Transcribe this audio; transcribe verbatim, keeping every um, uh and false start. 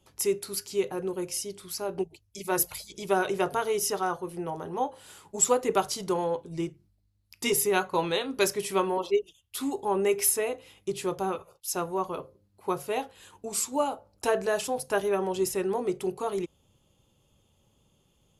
tu sais, tout ce qui est anorexie, tout ça, donc il va se pri- il va, il va pas réussir à revivre normalement, ou soit t'es parti dans les T C A quand même, parce que tu vas manger tout en excès et tu vas pas savoir euh, quoi faire, ou soit t'as de la chance, t'arrives à manger sainement, mais ton corps il